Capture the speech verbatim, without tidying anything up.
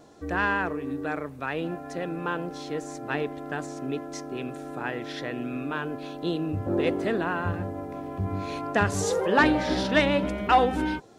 Darüber weinte manches Weib, das mit dem falschen Mann im Bette lag. Das Fleisch schlägt auf